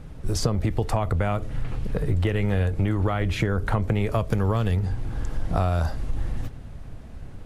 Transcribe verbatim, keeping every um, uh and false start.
Some people talk about getting a new rideshare company up and running. Uh,